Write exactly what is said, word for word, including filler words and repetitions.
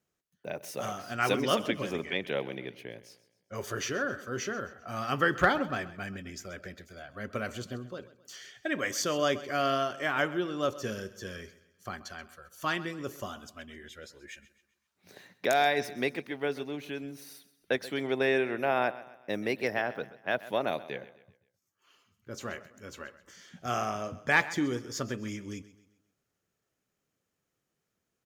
That Uh, sucks. and I Send would me some love to play pictures the of the game. paint job when you get a chance. Oh, for sure, for sure. Uh, I'm very proud of my my minis that I painted for that, right? But I've just never played it. Anyway, so like, uh, yeah, I really love to to find time for finding the fun is my New Year's resolution. Guys, make up your resolutions, X-Wing related or not, and make it happen. Have fun out there. That's right. That's right. Uh, back to something we we